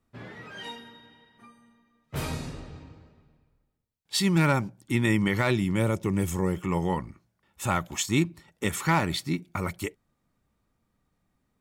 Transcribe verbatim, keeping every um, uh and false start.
Σήμερα είναι η μεγάλη ημέρα των ευρωεκλογών. Θα ακουστεί ευχάριστη αλλά και